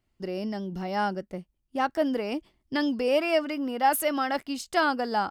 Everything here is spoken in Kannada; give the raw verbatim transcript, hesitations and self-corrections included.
ಆದ್ರೆ ನಂಗ್ ಭಯ ಆಗತ್ತೆ, ಯಾಕಂದ್ರೆ ನಂಗ್ ಬೇರೆಯವ್ರಿಗ್ ನಿರಾಸೆ ಮಾಡಕ್ ಇಷ್ಟ ಆಗಲ್ಲ.